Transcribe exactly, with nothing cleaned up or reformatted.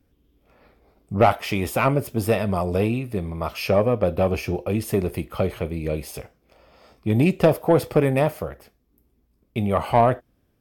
Rak she is amitz beze'em alev im machshava b'davashu oisei lefi koichavi yoiser. You need to, of course, put in effort in your heart